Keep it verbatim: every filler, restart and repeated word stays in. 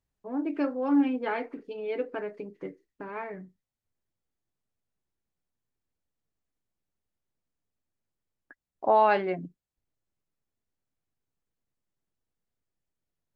Onde que eu vou arranjar esse dinheiro para te emprestar? Olha,